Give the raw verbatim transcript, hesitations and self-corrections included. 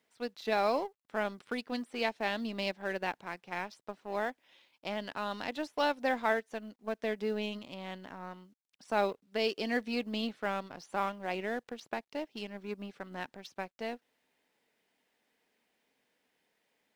with Joe from Frequency F M. You may have heard of that podcast before. And um, I just love their hearts and what they're doing. And um, so they interviewed me from a songwriter perspective. He interviewed me from that perspective.